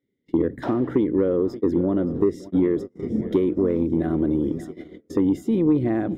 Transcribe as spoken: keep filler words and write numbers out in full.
Here, Concrete Rose is one of this year's Gateway nominees. So you see we have